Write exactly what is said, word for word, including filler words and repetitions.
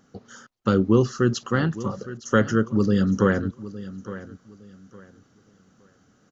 by Wilfrid's grandfather, Frederick William Brehm.